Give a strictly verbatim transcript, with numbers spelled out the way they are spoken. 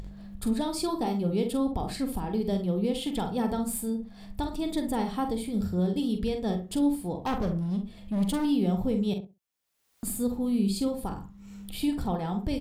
主张修改纽约州保释法律的纽约市长亚当斯，当天正在哈德逊河另一边的州府奥本尼与州议员会面。斯呼吁修法需考量被